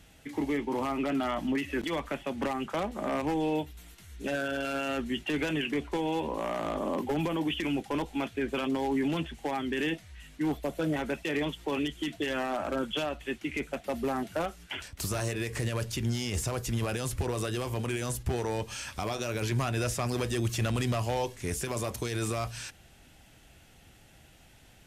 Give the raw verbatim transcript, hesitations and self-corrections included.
ku rwego ruhangana muri sezo wa Casablanca aho biteganijwe ko agomba no gushyira umukono ku masezerano uyu munsi ku wa mbere y'ubufatanye hagati ya Rayon Sport n'ikipe ya Raja Athletic Casablanca. Tuzahererekanya abakinnyi ese abakinnyi ba Rayon Sport bazajya bava muri Rayon Sport abagaragaje impano idasanzwe bagiye gukina muri Maroc ese bazatwohereza